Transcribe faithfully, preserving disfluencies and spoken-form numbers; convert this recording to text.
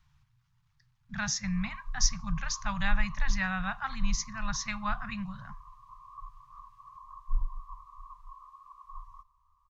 Recentment ha sigut restaurada i traslladada a l'inici de la seua avinguda.